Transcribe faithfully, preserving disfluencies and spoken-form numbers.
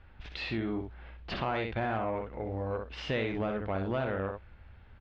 to type out or say letter by letter